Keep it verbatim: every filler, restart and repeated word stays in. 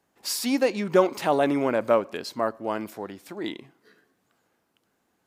See that you don't tell anyone about this, Mark one forty-three.